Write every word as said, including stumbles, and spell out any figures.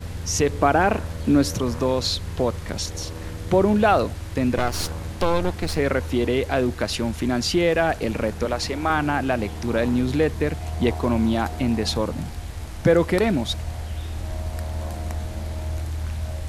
separar nuestros dos podcasts. Por un lado, tendrás todo lo que se refiere a educación financiera, el reto de la semana, la lectura del newsletter y economía en desorden. Pero queremos